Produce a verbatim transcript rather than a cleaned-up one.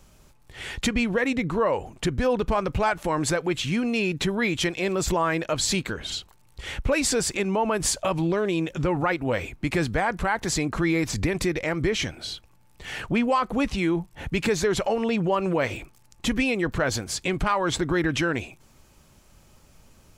To be ready to grow, to build upon the platforms that which you need to reach an endless line of seekers. Place us in moments of learning the right way, because bad practicing creates dented ambitions. We walk with you because there's only one way. To be in your presence empowers the greater journey.